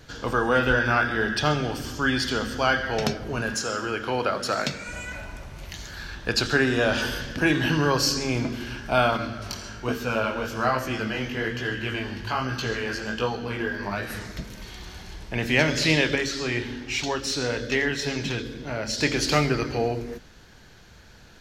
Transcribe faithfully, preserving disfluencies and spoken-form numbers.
over whether or not your tongue will freeze to a flagpole when it's uh, really cold outside. It's a pretty uh, pretty memorable scene um, with uh, with Ralphie, the main character, giving commentary as an adult later in life. And if you haven't seen it, basically Schwartz uh, dares him to uh, stick his tongue to the pole.